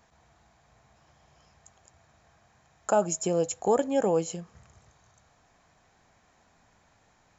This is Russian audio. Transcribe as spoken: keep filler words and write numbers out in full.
как сделать корни розе